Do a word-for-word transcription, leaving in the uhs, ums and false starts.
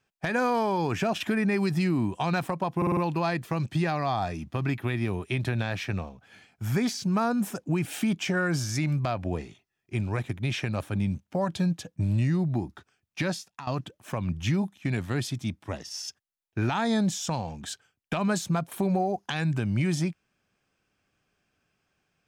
Hello, Georges Collinet with you on Afropop Worldwide from P R I, Public Radio International. This month we feature Zimbabwe in recognition of an important new book just out from Duke University Press. Lion Songs, Thomas Mapfumo and the Music